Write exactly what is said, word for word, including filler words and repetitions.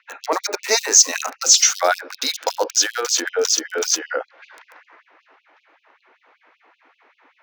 I wonder what the pin is now. Let's try the default zero zero zero zero.